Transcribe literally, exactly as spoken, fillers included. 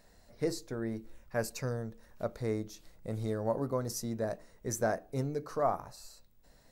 history has turned a page in here. And what we're going to see that is that in the cross,